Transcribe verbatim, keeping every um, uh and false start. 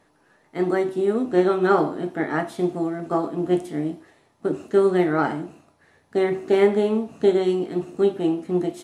And like you, they don't know if their actions will result in victory, but still they rise. They are standing, sitting, and sleeping conviction.